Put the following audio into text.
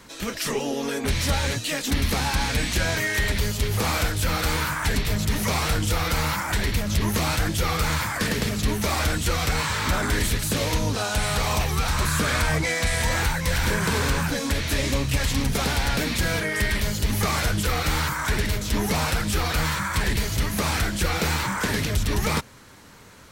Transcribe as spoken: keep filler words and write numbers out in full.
Patrolling and trying to catch me, fighter Johnny, fighter Johnny, fighter Johnny, fighter Johnny, fighter Johnny. My music's so loud, I'm swinging. They're hoping that they gon' catch me, fighter Johnny, fighter Johnny, fighter Johnny, fighter Johnny, fighter Johnny.